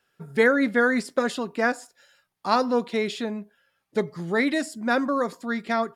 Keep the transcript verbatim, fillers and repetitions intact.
very, very special guest on location, the greatest member of Three Count,